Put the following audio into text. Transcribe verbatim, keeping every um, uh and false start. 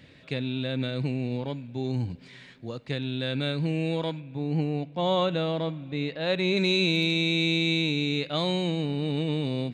كلمه ربه وكلمه ربه قال رب أرني أنظر